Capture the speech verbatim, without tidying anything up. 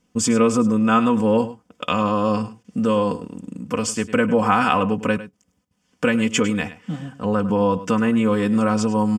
musím rozhodnúť na novo uh, do proste pre Boha alebo pre, pre niečo iné. Lebo to není o jednorazovom